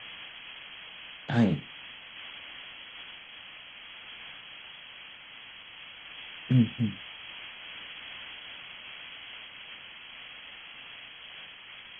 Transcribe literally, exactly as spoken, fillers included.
はい。うんうん。